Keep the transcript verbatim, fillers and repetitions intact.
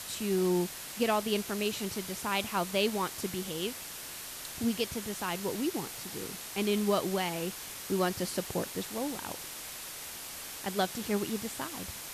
to get all the information to decide how they want to behave. We get to decide what we want to do and in what way we want to support this rollout. I'd love to hear what you decide.